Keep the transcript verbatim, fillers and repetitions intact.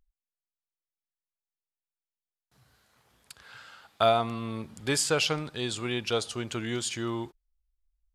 Um, this session is really just to introduce you